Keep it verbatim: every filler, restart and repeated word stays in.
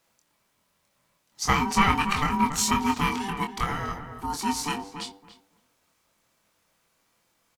Zijn seine kleinen Zelle der Liebe da, wo sie sind?